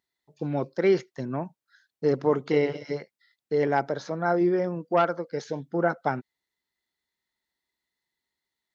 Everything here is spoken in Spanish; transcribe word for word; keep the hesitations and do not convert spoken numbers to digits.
como triste, ¿no? Eh, porque eh, la persona vive en un cuarto que son puras pantallas